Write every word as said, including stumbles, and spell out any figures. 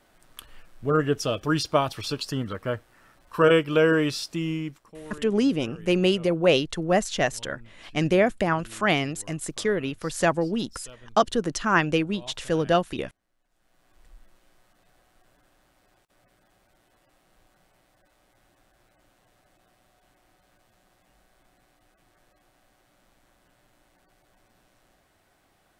Winner gets uh, three spots for six teams, okay? Craig, Larry, Steve, Corey. After leaving, they made their way to Westchester and there found friends and security for several weeks, up to the time they reached Philadelphia.